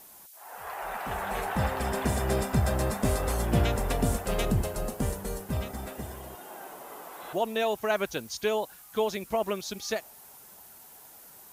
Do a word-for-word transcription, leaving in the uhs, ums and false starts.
one nil for Everton, still causing problems some set